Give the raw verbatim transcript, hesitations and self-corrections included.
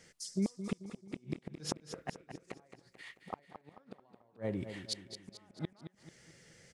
smoke because this, I, I learned a lot already.